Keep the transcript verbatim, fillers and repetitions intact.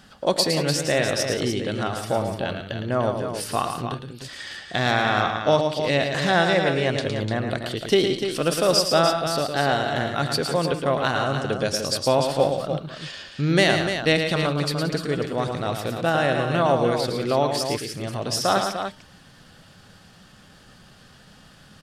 Och så investeras det i den här fonden Novo Fund. Uh, och uh, här är väl egentligen min enda kritik. För det första så är en aktiefond är inte det bästa sparformen. Men det kan man liksom inte skylla på varken Alfred Berg eller Novo, som i lagstiftningen har det sagt